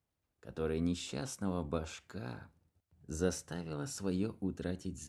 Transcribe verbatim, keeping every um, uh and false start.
которая несчастного башка заставила свое утратить